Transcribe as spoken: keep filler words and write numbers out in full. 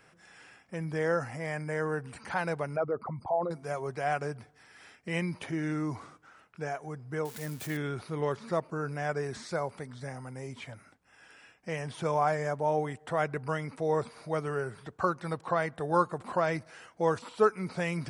in there, and there was kind of another component that was added into that was built into the Lord's Supper, and that is self-examination. And so I have always tried to bring forth, whether it's the person of Christ, the work of Christ, or certain things